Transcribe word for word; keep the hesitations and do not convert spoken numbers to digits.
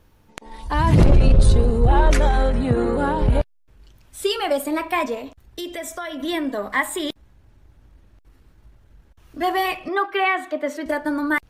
I hate you, I love you, I hate... Si me ves en la calle y te estoy viendo así, bebé, no creas que te estoy tratando mal.